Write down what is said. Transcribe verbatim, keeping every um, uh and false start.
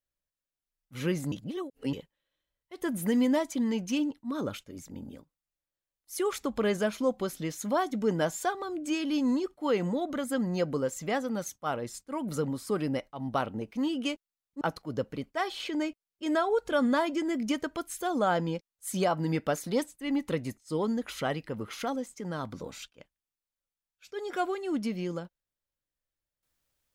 В жизни Гиллоуэя этот знаменательный день мало что изменил. Все, что произошло после свадьбы, на самом деле никоим образом не было связано с парой строк в замусоленной амбарной книге, откуда притащенной и наутро найденной где-то под столами с явными последствиями традиционных шариковых шалостей на обложке. Что никого не удивило.